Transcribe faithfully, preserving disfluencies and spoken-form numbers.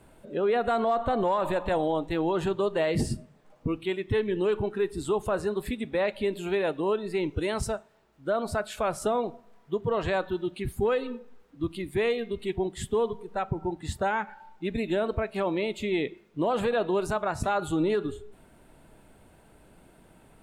Eu ia dar nota nove até ontem, hoje eu dou dez, porque ele terminou e concretizou fazendo feedback entre os vereadores e a imprensa, dando satisfação do projeto, do que foi, do que veio, do que conquistou, do que está por conquistar, e brigando para que realmente nós, vereadores, abraçados, unidos,